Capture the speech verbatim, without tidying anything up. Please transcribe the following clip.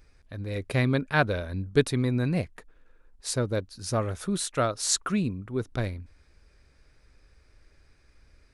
And there came an adder and bit him in the neck, so that Zarathustra screamed with pain.